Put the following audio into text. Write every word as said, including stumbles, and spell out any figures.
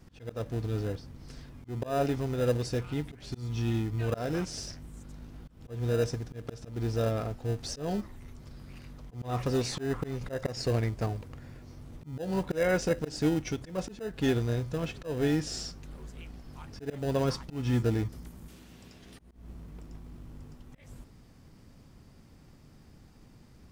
Tinha catapulta no exército. Bilbali, vou melhorar você aqui, porque eu preciso de muralhas. Pode melhorar essa aqui também para estabilizar a corrupção. Vamos lá fazer o cerco em Carcassonne então. Bomba nuclear, será que vai ser útil? Tem bastante arqueiro, né? Então acho que talvez seria bom dar uma explodida ali.